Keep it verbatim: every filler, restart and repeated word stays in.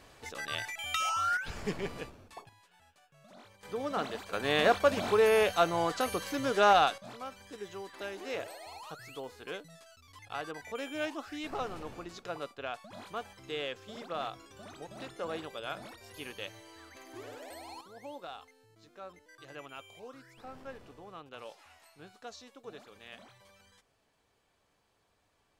ですよね。どうなんですかね、やっぱりこれあのちゃんと粒が詰まってる状態で発動する。あ、でもこれぐらいのフィーバーの残り時間だったら待ってフィーバー持ってった方がいいのかな、スキルで。その方が時間、いやでもな、効率考えるとどうなんだろう、難しいとこですよね。